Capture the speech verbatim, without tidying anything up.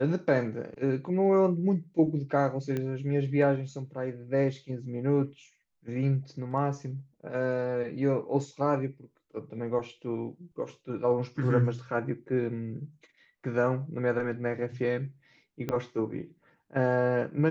Depende. Eh, Como eu ando muito pouco de carro, ou seja, as minhas viagens são para aí de dez, quinze minutos, vinte no máximo, eh, e eu ouço rádio, porque eu também gosto, gosto de alguns Uhum. programas de rádio que, hum, que dão, nomeadamente na R F M, e gosto de ouvir. Ah,